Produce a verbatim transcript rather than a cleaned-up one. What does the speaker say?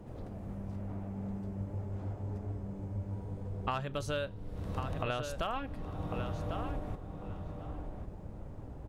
A chyba, że... A chyba, ale aż tak? Ale aż tak?